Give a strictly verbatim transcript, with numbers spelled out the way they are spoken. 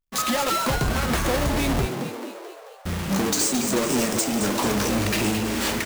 Go to C four E N T dot com.